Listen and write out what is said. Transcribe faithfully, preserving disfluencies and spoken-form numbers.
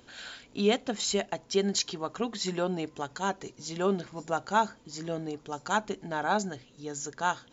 И это все оттеночки вокруг, зеленые плакаты, зеленых в облаках, зеленые плакаты на разных языках.